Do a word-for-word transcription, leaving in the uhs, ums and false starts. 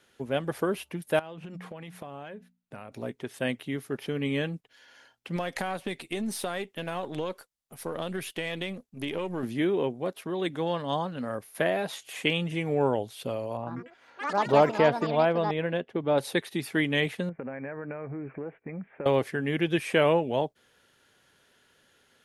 November first, two thousand twenty-five. I'd like to thank you for tuning in to my cosmic insight and outlook for understanding the overview of what's really going on in our fast-changing world. So I'm um, broadcasting live on the internet to about sixty-three nations, and I never know who's listening. So if you're new to the show, well,